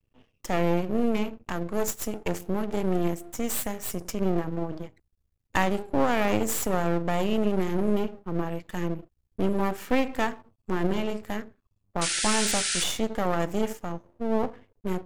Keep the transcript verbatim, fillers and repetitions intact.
tarehe nne Agosti elfu moja mia tisa sitini na moja. Alikuwa rais wa arobaini na nne wa Marekani. Ni Mwafrika Mwamerika wa kwanza kushika wadhifa huo na